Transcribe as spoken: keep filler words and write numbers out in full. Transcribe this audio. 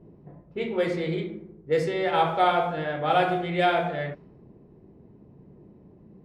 ठीक वैसे ही जैसे आपका बालाजी मीडिया